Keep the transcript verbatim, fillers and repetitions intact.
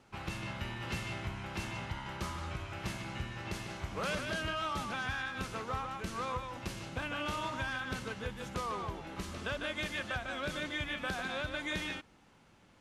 Well, it's been a long time since I rocked and roll. Been a long time since I did the stroll. Let me get you back, let me get you back, let me get you